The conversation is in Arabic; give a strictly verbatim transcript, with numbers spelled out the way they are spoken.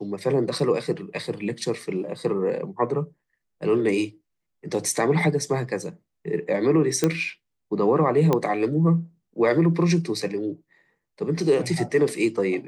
هم فعلا دخلوا اخر اخر ليكتشر في اخر محاضره، قالوا لنا ايه؟ انتوا هتستعملوا حاجه اسمها كذا، اعملوا ريسيرش ودوروا عليها وتعلموها واعملوا بروجكت وسلموه. طب انتوا دلوقتي في التاني في ايه؟ طيب